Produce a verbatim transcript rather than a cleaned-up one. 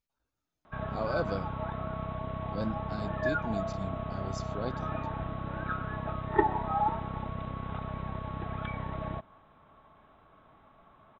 However, when I did meet him, I was frightened.